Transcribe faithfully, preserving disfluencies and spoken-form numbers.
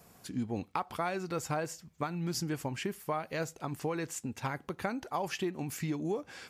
Übung. Abreise, das heißt, wann müssen wir vom Schiff, war erst am vorletzten Tag bekannt. Aufstehen um vier Uhr.